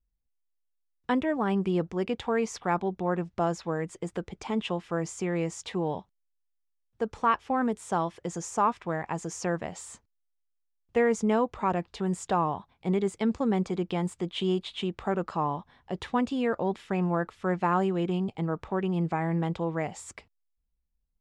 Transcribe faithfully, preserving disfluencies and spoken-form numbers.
Underlying the obligatory Scrabble board of buzzwords is the potential for a serious tool. The platform itself is a software as a service. There is no product to install, and it is implemented against the G H G protocol, a twenty-year-old framework for evaluating and reporting environmental risk.